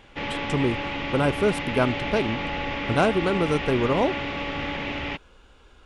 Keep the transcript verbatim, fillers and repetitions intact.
to me when I first began to paint, and I remember that they were all